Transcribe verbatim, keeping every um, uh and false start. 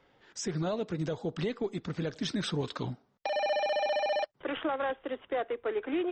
Сигналы про недахоп лекаў і профілактычных сродкаў. Пришла врач тридцать пятой поликлиники.